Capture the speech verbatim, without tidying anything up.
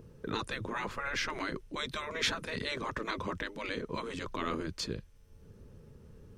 রাতে ঘোরাফেরার সময় ওই তরুণীর সাথে এই ঘটনা ঘটে বলে অভিযোগ করা হয়েছে।